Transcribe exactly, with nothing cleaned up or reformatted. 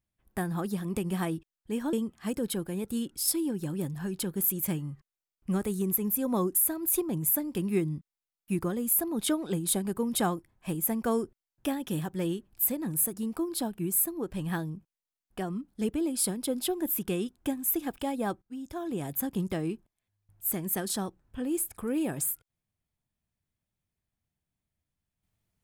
但可以肯定嘅係，你可能喺度做緊一啲需要有人去做嘅事情。我哋現正招募三千名新警員。如果你心目中理想嘅工作，起薪高、假期合理，且能實現工作與生活平衡，咁你比你想象中嘅自己更適合加入 Vitoria 州警隊。請搜索 Police Careers。